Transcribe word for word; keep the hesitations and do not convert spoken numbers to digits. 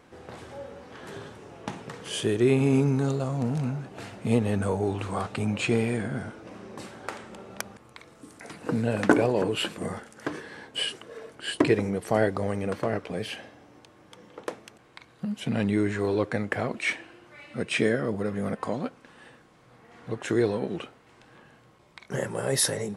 Sitting alone in an old rocking chair. And uh, bellows for getting the fire going in a fireplace. It's an unusual looking couch, or chair, or whatever you want to call it. Looks real old. Man, my eyesight ain't